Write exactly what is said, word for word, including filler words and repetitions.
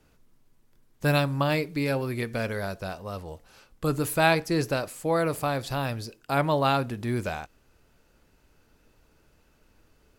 then I might be able to get better at that level. But the fact is that four out of five times, I'm allowed to do that.